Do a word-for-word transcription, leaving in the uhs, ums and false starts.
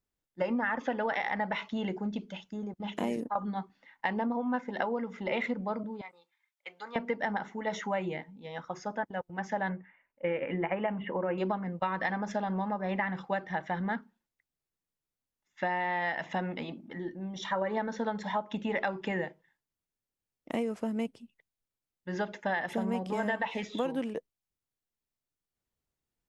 لان عارفه اللي هو انا بحكي لك وانتي بتحكي لي، بنحكي ايوه. لاصحابنا. انما هم في الاول وفي الاخر برضو يعني الدنيا بتبقى مقفوله شويه، يعني خاصه لو مثلا آه، العيله مش قريبه من بعض. انا مثلا ماما بعيده عن اخواتها، فاهمه؟ ف فمش حواليها مثلا صحاب كتير او كده. ايوه فهماكي. بالظبط. ف... فهماكي فالموضوع ده يعني. برضو بحسه. ال...